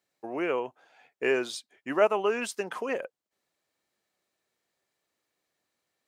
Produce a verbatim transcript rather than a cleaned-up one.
Will is you rather lose than quit.